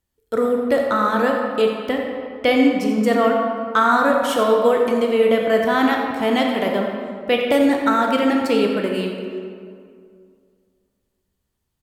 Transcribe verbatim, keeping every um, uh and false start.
root ആറ്, എട്ട്, ten gingerol, ആറ് ഷോഗോൾ എന്നിവയുടെ പ്രധാന ഘനഘടകം പെട്ടെന്ന് ആഗിരണം ചെയ്യപ്പെടുകയും